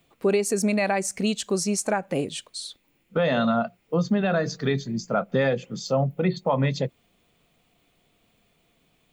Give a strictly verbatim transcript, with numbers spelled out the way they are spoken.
por esses minerais críticos e estratégicos? Bem, Ana, os minerais críticos e estratégicos são principalmente